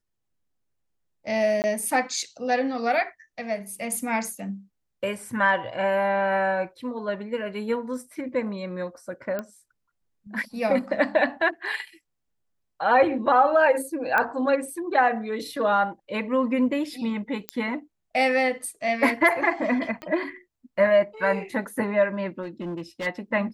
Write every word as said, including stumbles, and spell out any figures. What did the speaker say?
Ee, saçların olarak evet esmersin. Esmer. Ee, kim olabilir? Acaba Yıldız Tilbe miyim yoksa kız? Yok. Ay vallahi isim, aklıma isim gelmiyor şu an. Ebru Gündeş miyim peki? Evet, evet. Evet, ben çok seviyorum Ebru Gündeş. Gerçekten